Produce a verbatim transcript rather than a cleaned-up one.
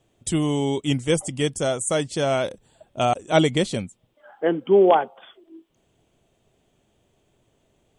to investigate uh, such uh, uh, allegations. And do what?